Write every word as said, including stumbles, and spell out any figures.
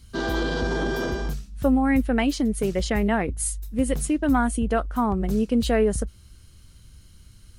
For more information, see the show notes. Visit super marcy dot com and you can show your support.